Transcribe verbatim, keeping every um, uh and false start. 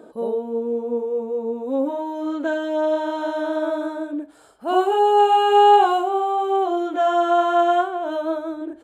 Hold on, hold on,